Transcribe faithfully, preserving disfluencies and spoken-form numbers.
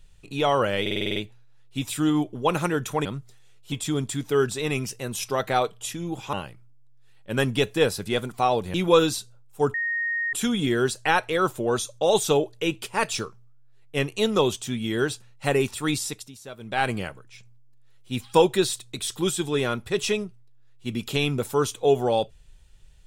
E R A. He threw one hundred twenty. He two and two thirds innings and struck out two high. And then get this, if you haven't followed him, he was for two years at Air Force also a catcher. And in those two years had a three sixty-seven batting average. He focused exclusively on pitching. He became the first overall